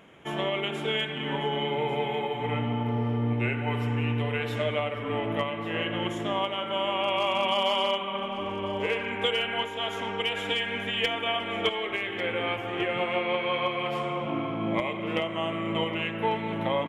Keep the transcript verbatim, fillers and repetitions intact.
Al Señor demos vítores a la roca que nos salva. Entremos a su presencia dándole gracias, aclamándole con canto.